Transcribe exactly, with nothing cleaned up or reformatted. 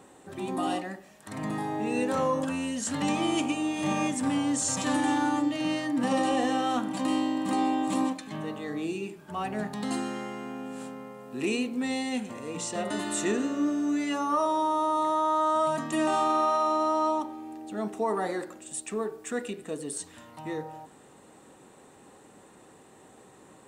B minor. It always leads me standing there. Then your E minor. Lead me A seven to your door. It's a real chord right here. It's tricky because it's here.